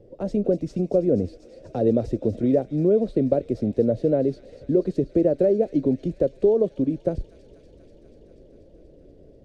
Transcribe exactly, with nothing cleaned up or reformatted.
a cincuenta y cinco aviones. Además se construirá nuevos embarques internacionales, lo que se espera atraiga y conquista a todos los turistas